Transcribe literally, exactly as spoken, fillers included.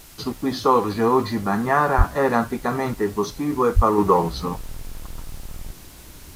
su cui sorge oggi Bagnara era anticamente boschivo e paludoso.